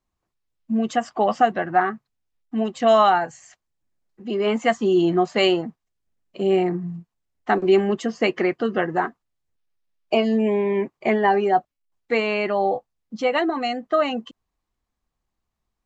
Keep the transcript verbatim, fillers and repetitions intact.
muchas cosas, ¿verdad? Muchas vivencias y no sé, eh, también muchos secretos, ¿verdad? En, en la vida. Pero llega el momento en que